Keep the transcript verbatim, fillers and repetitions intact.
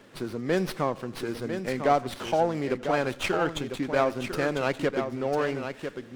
and men's conferences, and, and God was calling me to plant a church in two thousand ten, and I kept ignoring